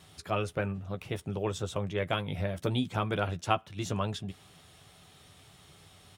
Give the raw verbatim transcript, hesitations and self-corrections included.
skraldespanden. Hold kæft, en lortesæson, de er i gang i her. Efter ni kampe, der har de tabt lige så mange som de